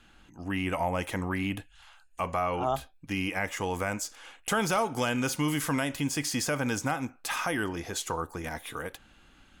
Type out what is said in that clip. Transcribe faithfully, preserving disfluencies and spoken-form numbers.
read all I can read about uh-huh. the actual events. Turns out, Glenn, this movie from nineteen sixty-seven is not entirely historically accurate.